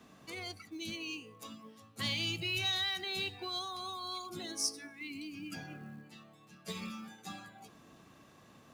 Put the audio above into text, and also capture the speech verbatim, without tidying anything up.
with me may be an equal mystery.